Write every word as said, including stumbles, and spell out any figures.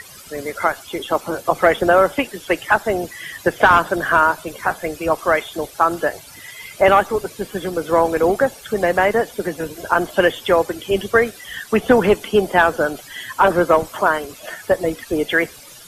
in the Christchurch op- operation. They were effectively cutting the staff in half and cutting the operational funding. And I thought this decision was wrong in August when they made it, because it was an unfinished job in Canterbury. We still have ten thousand unresolved claims that need to be addressed